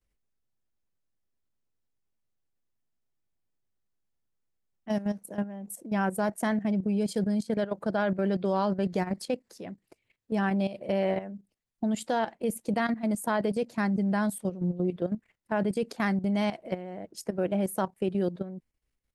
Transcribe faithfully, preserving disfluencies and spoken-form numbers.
Evet, evet. Ya zaten hani bu yaşadığın şeyler o kadar böyle doğal ve gerçek ki. Yani e, sonuçta eskiden hani sadece kendinden sorumluydun. Sadece kendine e, işte böyle hesap veriyordun.